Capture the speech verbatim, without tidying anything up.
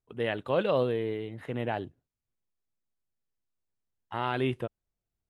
¿De alcohol o de en general? Ah, listo.